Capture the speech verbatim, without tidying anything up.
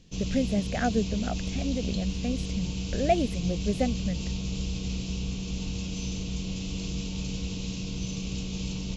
The princess gathered them up tenderly and faced him, blazing with resentment.